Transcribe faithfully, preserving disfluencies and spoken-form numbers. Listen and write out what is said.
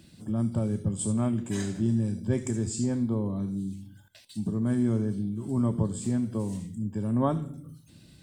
planta de personal que viene decreciendo al un promedio del uno por ciento interanual.